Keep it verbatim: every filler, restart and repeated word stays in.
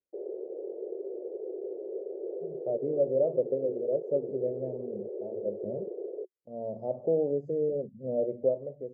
शादी वगैरह, बर्थडे वगैरह सब इवेंट में हम काम करते हैं। अ, आपको वैसे रिक्वायरमेंट कैसे